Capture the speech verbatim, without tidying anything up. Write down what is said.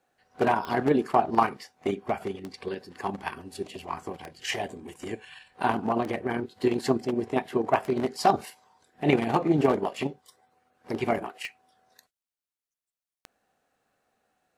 But I, I really quite liked the graphene intercalated compounds, which is why I thought I'd share them with you um, while I get round to doing something with the actual graphene itself. Anyway, I hope you enjoyed watching. Thank you very much.